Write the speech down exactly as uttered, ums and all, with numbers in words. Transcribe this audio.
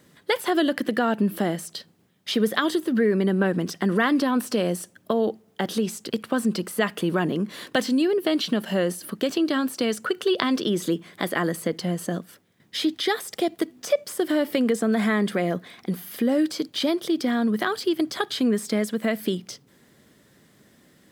Let's have a look at the garden first. She was out of the room in a moment and ran downstairs, or at least it wasn't exactly running, but a new invention of hers for getting downstairs quickly and easily, as Alice said to herself. She just kept the tips of her fingers on the handrail and floated gently down without even touching the stairs with her feet.